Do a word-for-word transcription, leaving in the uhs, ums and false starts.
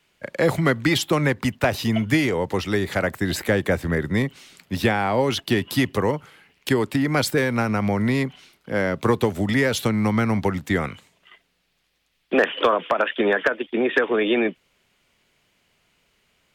Έχουμε μπει στον επιταχυντή, όπως λέει χαρακτηριστικά η Καθημερινή, για ΑΟΣ και Κύπρο, και ότι είμαστε εν αναμονή ε, πρωτοβουλίας των Ηνωμένων Πολιτειών. Ναι, τώρα παρασκηνιακά τι κινήσεις έχουν γίνει